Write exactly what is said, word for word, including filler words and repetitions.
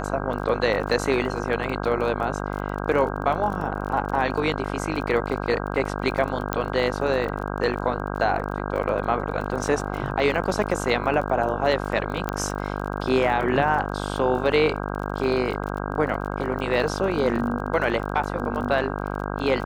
o sea, un montón de, de civilizaciones y todo lo demás. Pero vamos a, a, a algo bien difícil y creo que, que, que explica un montón de eso de, del contacto y todo lo demás, ¿verdad? Entonces hay una cosa que se llama la paradoja de Fermi, que habla sobre que, bueno, el universo y el, bueno, el espacio como tal y el